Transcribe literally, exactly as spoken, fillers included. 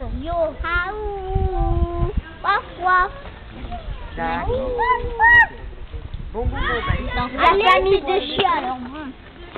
Vô hao bóc qua Allez, mis de chiens.